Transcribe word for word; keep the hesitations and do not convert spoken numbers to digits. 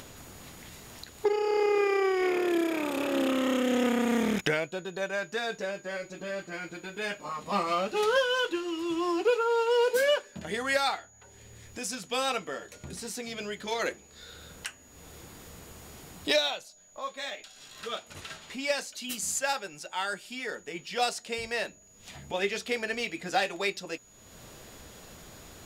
Here we are. This is Bonnenberg. Is this thing even recording? Yes. Okay. Good. P S T sevens are here. They just came in. Well, they just came in to me because I had to wait till they...